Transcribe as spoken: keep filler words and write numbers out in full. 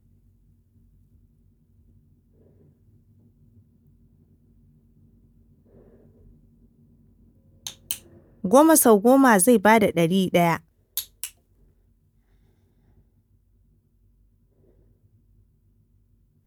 Goma sau goma zai ba da ɗari ɗaya.